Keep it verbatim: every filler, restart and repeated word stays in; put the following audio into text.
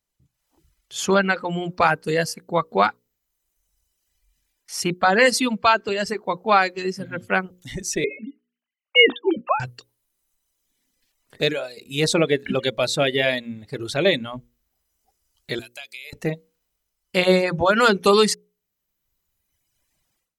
suena como un pato y hace cuac cuac. Si parece un pato y hace cuac cuac, que dice el refrán, sí, es un pato. Pero, y eso es lo que, lo que pasó allá en Jerusalén, ¿no? El ataque este. Eh, bueno, en todo Israel.